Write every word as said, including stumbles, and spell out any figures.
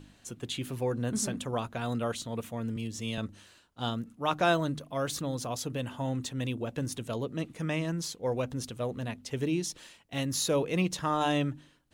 that the chief of ordnance mm-hmm. sent to Rock Island Arsenal to form the museum. Um, Rock Island Arsenal has also been home to many weapons development commands or weapons development activities. And so anytime